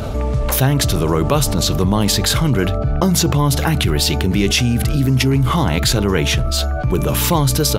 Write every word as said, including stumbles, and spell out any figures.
Thanks to the robustness of the M I six hundred, unsurpassed accuracy can be achieved even during high accelerations, with the fastest